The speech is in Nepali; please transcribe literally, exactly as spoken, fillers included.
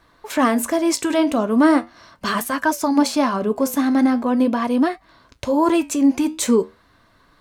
फ्रान्सका रेस्टुरेन्टहरूमा भाषाका समस्याहरूको सामना गर्ने बारेमा थोरै चिन्तित छु।